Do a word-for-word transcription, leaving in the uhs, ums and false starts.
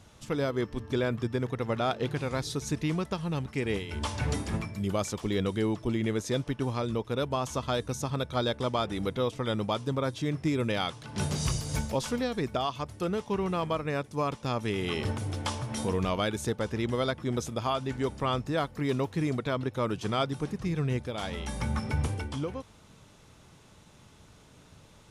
ඔස්ට්‍රේලියාවේ පුද්ගලයන් දෙදෙනෙකුට වඩා එකට රැස්ව සිටීම තහනම් කෙරේ. නිවාස කුලිය නොගෙවූ කුලී නිවසයන් පිටුවහල් නොකර මාස හයක සහන කාලයක් ලබා දීමට ඔස්ට්‍රේලියානු මධ්‍යම රජයෙන් තීරණයක්. ඔස්ට්‍රේලියාවේ දාහත් වන කොරෝනා මරණයත් වාර්තා වේ. කොරෝනා වෛරසය පැතිරීම වැළැක්වීම සඳහා නිව්යෝක් ප්‍රාන්තය අක්‍රිය නොකිරීමට ඇමරිකානු ජනාධිපති තීරණය කරයි. ලොව